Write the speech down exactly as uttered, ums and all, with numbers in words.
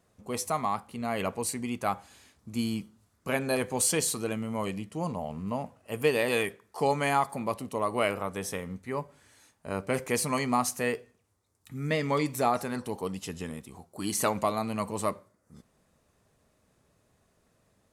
questa macchina hai la possibilità di prendere possesso delle memorie di tuo nonno e vedere come ha combattuto la guerra, ad esempio, eh, perché sono rimaste memorizzate nel tuo codice genetico. Qui stiamo parlando di una cosa